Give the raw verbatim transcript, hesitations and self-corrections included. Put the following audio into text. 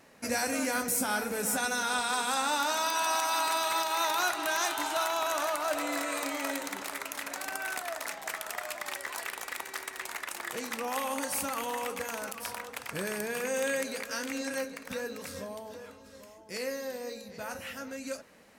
دریم سر بزنم نگذاری ای راه سعادت ای امیر دلخواه ای بر همه